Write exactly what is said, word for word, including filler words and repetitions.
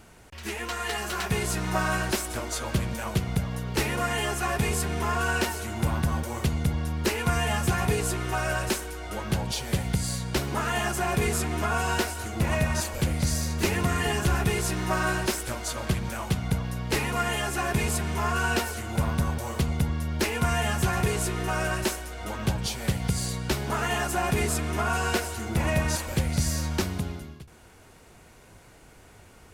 Ты моя зависимость. Don't tell me no. Ты моя зависимость. You are my world. Ты моя зависимость. One more chance. Моя зависимость. You are my space. Ты моя зависимость. Don't tell me no. Ты моя зависимость. You are my world. Ты моя зависимость. One more chance. Моя зависимость. You are my space.